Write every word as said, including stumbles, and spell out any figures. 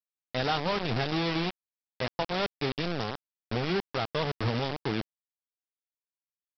এলাহৰ নিহালি এৰি এসময়ত কেইদিনমান ময়ো প্ৰাতঃ ভ্ৰমণ কৰিলোঁ।